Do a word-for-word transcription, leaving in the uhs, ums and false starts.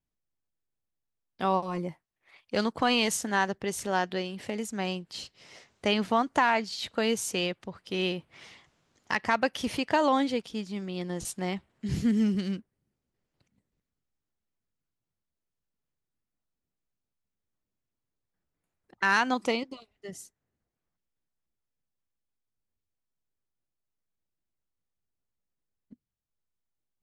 Olha, eu não conheço nada para esse lado aí, infelizmente. Tenho vontade de conhecer, porque acaba que fica longe aqui de Minas, né? Ah, não tenho dúvidas.